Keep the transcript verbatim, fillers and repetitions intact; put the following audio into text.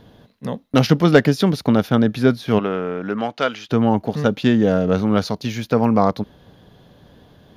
Non? Non, je te pose la question parce qu'on a fait un épisode sur le le mental justement en course Mmh. à pied, il y a bah, on l'a sorti juste avant le marathon